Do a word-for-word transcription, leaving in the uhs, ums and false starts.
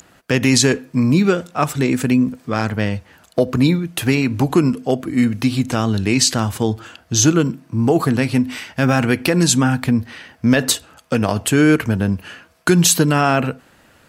bij deze nieuwe aflevering waar wij opnieuw twee boeken op uw digitale leestafel zullen mogen leggen en waar we kennis maken met een auteur, met een kunstenaar,